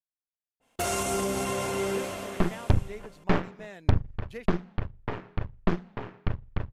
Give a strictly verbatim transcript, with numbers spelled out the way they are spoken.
Count of David's mighty men. J